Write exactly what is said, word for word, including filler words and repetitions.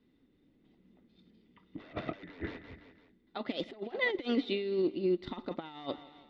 Okay, so one of the things you, you talk about